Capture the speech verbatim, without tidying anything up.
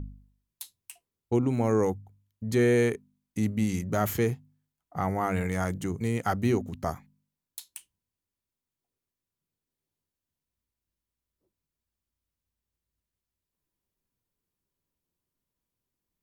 Olúmọ Rock jẹ́ ibi ìgbafẹ́ àwọn arìnrìn-àjò ní Abẹ́òkúta.